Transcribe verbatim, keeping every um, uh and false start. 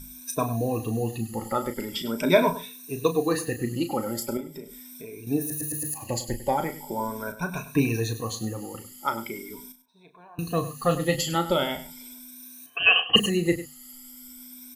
sta molto molto importante per il cinema italiano, e dopo queste pellicole onestamente eh, inizio ad aspettare con tanta attesa i suoi prossimi lavori, anche io. Sì, poi un'altra cosa che vi ho accennato è di